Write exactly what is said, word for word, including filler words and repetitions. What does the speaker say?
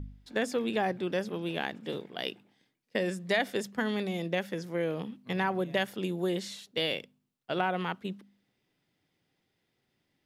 That's what we gotta do. That's what we gotta do. Like, because death is permanent and death is real. And I would yeah. definitely wish that a lot of my people